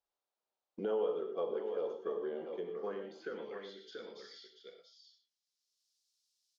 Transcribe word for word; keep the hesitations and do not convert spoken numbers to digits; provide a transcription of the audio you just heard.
No other public health program can claim similar success.